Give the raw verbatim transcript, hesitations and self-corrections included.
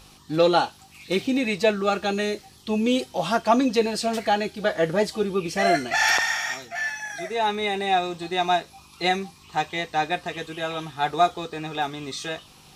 ললা এইখিনি ৰিজাল্ট লোৱাৰ কাৰণে তুমি অহা কামিং জেনেৰেশ্যনৰ কাৰণে কিবা এডভাইস কৰিব বিচাৰা নাই যদি আমি এনে আৰু যদি আমাৰ এম থাকে টাৰ্গেট থাকে যদি আৰু আমি হাৰ্ড ওয়ার্ক কৰোঁ তেনেহ'লে আমি নিশ্চয়